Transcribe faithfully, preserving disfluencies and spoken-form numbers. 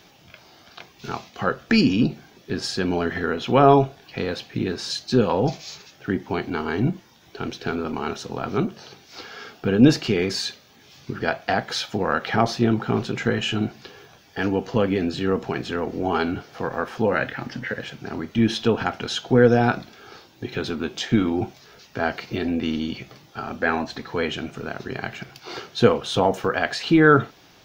Now part B is similar here as well. K S P is still three point nine times ten to the minus eleventh. But in this case, we've got X for our calcium concentration, and we'll plug in zero point zero one for our fluoride concentration. Now we do still have to square that because of the two back in the uh, balanced equation for that reaction. So solve for X here.